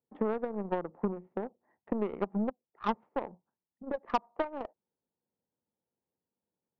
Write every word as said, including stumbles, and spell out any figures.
줘야 되는 거를 보냈어요? 근데 얘가 분명히 봤어. 근데 답장을